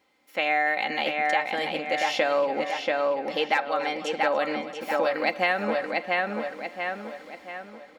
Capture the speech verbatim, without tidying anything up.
fair, and fair, I definitely and think I the definitely show show paid that woman to go and to go in with him, with him, with him, with him, with him.